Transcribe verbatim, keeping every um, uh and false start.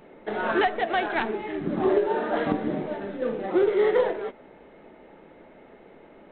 Look at my dress.